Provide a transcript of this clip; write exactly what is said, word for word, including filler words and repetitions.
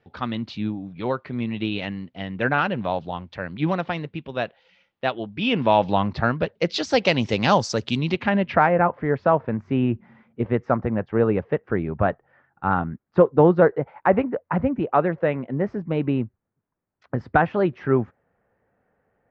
come into your community and and they're not involved long term. You want to find the people that that will be involved long term, but it's just like anything else. Like you need to kind of try it out for yourself and see if it's something that's really a fit for you. But um, so those are, I think, I think the other thing, and this is maybe especially true